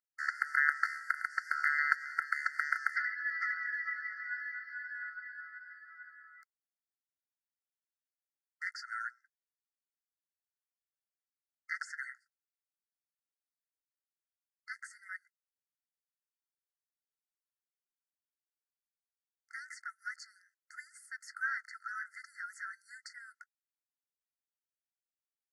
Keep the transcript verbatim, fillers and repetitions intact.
Thanks for watching. Please subscribe to our videos on YouTube.